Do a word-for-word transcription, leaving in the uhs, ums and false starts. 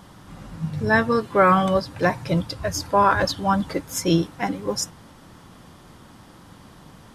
The level ground was blackened as far as one could see, and it was